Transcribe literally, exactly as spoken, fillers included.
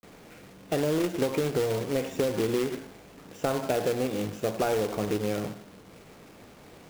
Analysts looking to next year believe some tightening in supply will continue.